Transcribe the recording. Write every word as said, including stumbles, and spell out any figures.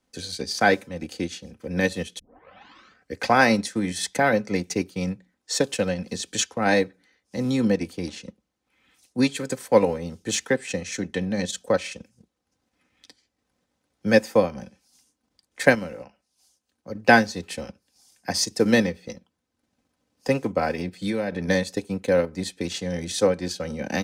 this is a psych medication for nursing students. A client who is currently taking sertraline is prescribed a new medication. Which of the following prescription should the nurse question? Metformin, Tramadol, or Danzitron, acetaminophen? Think about it. If you are the nurse taking care of this patient, you saw this on your